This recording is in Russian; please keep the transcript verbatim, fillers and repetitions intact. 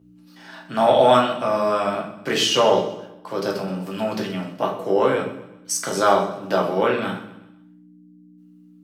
Но он э, пришел к вот этому внутреннему покою, сказал «довольно»,